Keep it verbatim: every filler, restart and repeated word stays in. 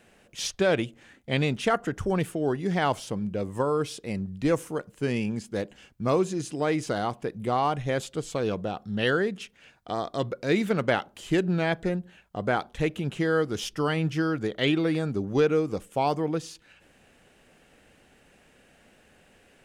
study. And in chapter twenty-four, you have some diverse and different things that Moses lays out that God has to say about marriage, uh, even about kidnapping, about taking care of the stranger, the alien, the widow, the fatherless.